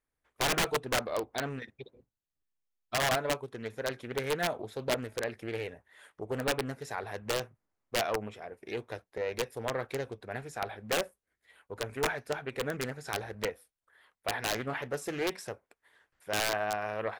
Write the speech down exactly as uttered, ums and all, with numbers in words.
فانا بقى كنت ببقى انا من الفرقه. اه انا بقى كنت من الفرقه الكبيره هنا، وصوت بقى من الفرقه الكبيره هنا. وكنا بقى بننافس على الهداف بقى ومش عارف ايه. وكانت جت في مره كده كنت بنافس على الهداف، وكان في واحد صاحبي كمان بينافس على الهداف، فاحنا عايزين واحد بس اللي يكسب. فرحت